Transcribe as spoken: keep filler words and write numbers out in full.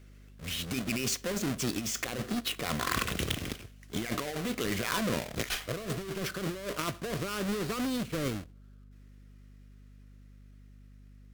Vždyť k dispozici i s kartičkama. Jako obvykle, že ano. Rozduj to škrtlo a pořádně zamíchej.